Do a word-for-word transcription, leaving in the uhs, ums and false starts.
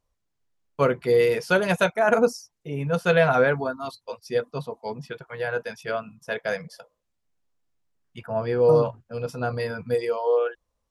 porque suelen estar caros y no suelen haber buenos conciertos o conciertos que me llamen la atención cerca de mi zona. Y como Oh, vivo en una zona medio, medio